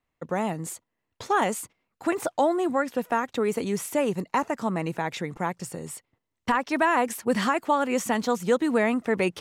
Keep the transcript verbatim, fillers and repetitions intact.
brands. Plus, Quince only works with factories that use safe and ethical manufacturing practices. Pack your bags with high-quality essentials you'll be wearing for vacation.